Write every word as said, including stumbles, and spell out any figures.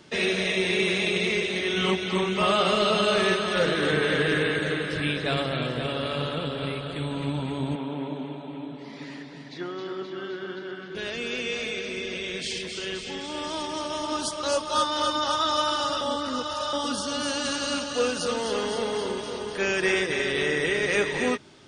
लुकमाए पर खिलाए क्यों जान इश्क़ मुस्तफ़ा उज़ पज़ों करे खुद